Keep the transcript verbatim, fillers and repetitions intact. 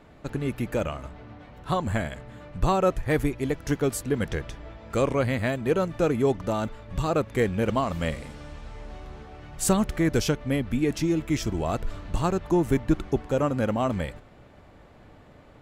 तकनीकीकरण। हम हैं Bharat heavy electricals limited, कर रहे हैं निरंतर योगदान भारत के निर्माण में। साठ के दशक में बी एच ई एल की शुरुआत भारत को विद्युत उपकरण निर्माण में